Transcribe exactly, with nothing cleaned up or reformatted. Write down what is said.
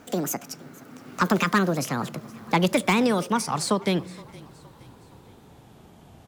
Тийм усаад. Тавтан компаниуд үйл ажиллагаа болдог. Яг гэтэл дайны улмаас Оросуудын